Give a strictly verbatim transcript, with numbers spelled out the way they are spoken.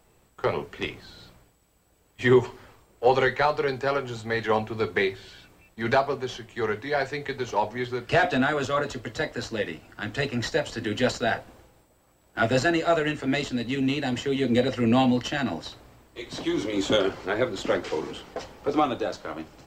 Colonel, please. You order a counterintelligence major onto the base. You double the security. I think it is obvious that... Captain, I was ordered to protect this lady. I'm taking steps to do just that. Now, if there's any other information that you need, I'm sure you can get it through normal channels. Excuse me, sir. I have the strike photos. Put them on the desk, Harvey.